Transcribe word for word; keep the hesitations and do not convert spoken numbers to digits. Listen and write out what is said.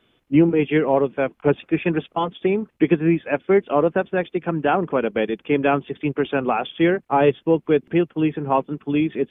new major auto theft prosecution response team. Because of these efforts, auto thefts actually come down quite a bit. It came down sixteen percent last year. I spoke with Peel Police and Halton Police. It's